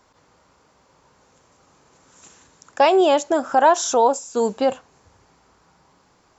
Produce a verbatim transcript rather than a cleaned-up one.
конечно хорошо супер